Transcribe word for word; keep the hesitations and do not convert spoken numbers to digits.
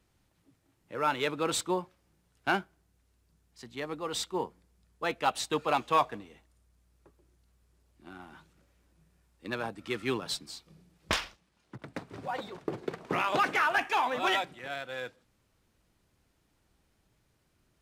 Hey, Ronnie, you ever go to school? Huh? I said, you ever go to school? Wake up, stupid, I'm talking to you. Ah, they never had to give you lessons. Why you... Look out, let go of me, will you? Forget it.